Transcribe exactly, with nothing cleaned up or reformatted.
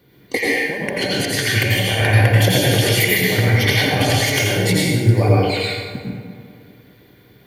individuals.